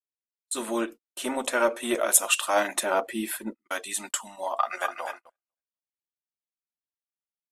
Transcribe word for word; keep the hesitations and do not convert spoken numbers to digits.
Sowohl Chemotherapie als auch Strahlentherapie finden bei diesem Tumor Anwendung.